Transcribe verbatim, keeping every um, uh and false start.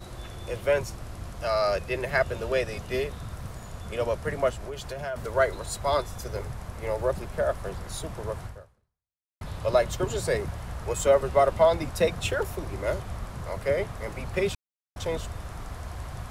events uh, didn't happen the way they did, you know, but pretty much wish to have the right response to them, you know, roughly paraphrasing, super roughly paraphrasing. But like Scripture say, whatsoever is brought upon thee, take cheerfully, man, okay, and be patient, change